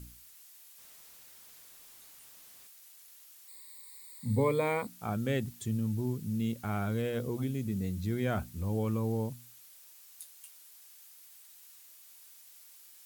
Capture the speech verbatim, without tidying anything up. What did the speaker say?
Bọ́lá Ahmed Tinubu ni ààrẹ orílẹ̀-èdè Nàìjíríà lọ́wọ́lọ́wọ́.